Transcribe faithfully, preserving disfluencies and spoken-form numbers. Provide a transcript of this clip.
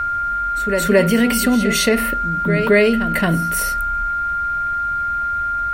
sous la direction du chef Gray Kant.